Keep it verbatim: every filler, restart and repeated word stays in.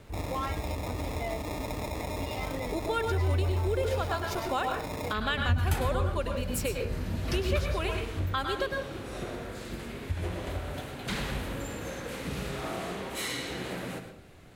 উপর্য কুড়ি কুড়ি শতাংশ কর আমার মাথা গরম করে দিচ্ছে, বিশেষ করে আমি তো